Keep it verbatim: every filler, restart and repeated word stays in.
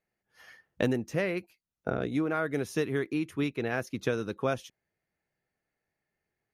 And then take, uh, you and I are going to sit here each week and ask each other the question.